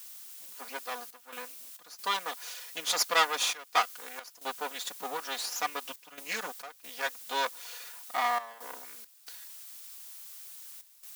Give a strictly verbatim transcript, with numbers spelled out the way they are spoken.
виглядали доволі пристойно. Інша справа, що так, я з тобою повністю погоджуюсь саме до турніру, так, і як до а,